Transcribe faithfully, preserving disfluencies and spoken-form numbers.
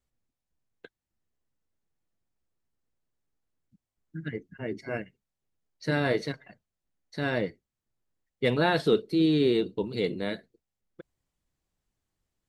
ใช่ใช่ใช่ใช่ใช่ใช่อย่างล่าสุดที่ผมเห็นนะ